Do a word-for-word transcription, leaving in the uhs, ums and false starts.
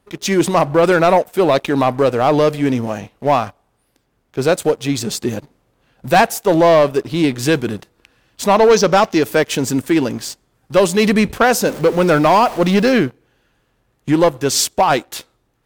look at you as my brother, and I don't feel like you're my brother. I love you anyway. Why? Because that's what Jesus did. That's the love that he exhibited. It's not always about the affections and feelings. Those need to be present, but when they're not, what do you do? You love despite